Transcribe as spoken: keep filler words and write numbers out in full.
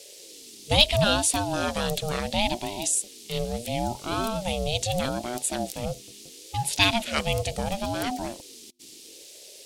They can also log onto our database and review all they need to know about something instead of having to go to the lab room.